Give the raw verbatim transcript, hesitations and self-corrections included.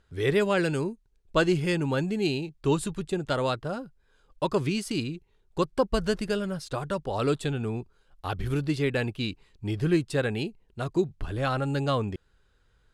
వేరేవాళ్ళను పదిహేను మందిని తోసిపుచ్చిన తర్వాత ఒక వీసీ కొత్త పద్ధతిగల నా స్టార్టప్ ఆలోచనను అభివృద్ధి చేయడానికి నిధులు ఇచ్చారని నాకు భలే ఆనందంగా ఉంది.